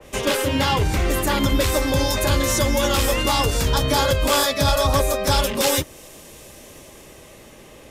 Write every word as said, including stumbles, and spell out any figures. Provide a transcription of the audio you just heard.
Stressing out, it's time to make a move, time to show what I'm about. I gotta grind, gotta hustle, gotta go.